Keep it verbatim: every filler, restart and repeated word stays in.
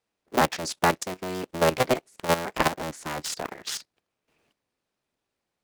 Retrospectively rated it four out of five stars.